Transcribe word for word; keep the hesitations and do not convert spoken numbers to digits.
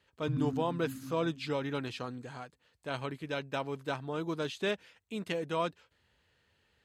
و نوامبر سال جاری را نشان می‌دهد، در حالی که در دوازده ماه گذشته این تعداد